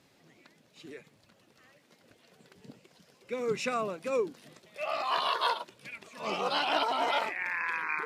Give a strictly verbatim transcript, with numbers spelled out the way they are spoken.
Yeah. Go, Charlotte, go!